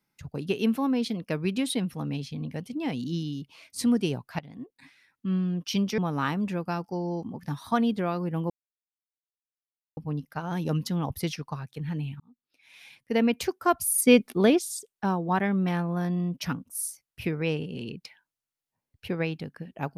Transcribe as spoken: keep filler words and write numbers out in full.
좋고 이게 인플레이션 그러니까 reduce inflammation이거든요. 이 스무디의 역할은. 음 진주 뭐 라임 들어가고 뭐 그다음 허니 들어가고 이런 거 보니까 염증을 없애줄 것 같긴 하네요. 그다음에 two cups seedless 어 watermelon chunks pureed pureed라고